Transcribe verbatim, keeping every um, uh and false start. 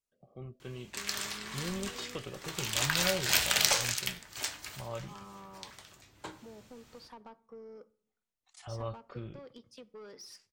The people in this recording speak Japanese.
本当に、入学式とか特になんもないですから、本当に。周り。あもう本当砂漠。砂漠。砂漠と一部